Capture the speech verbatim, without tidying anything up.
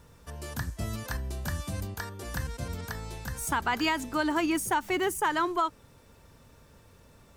سبدی از گل‌های سفید سلام با